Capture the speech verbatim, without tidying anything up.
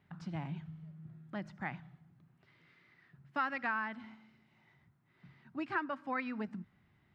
today. Let's pray. Father God, we come before you with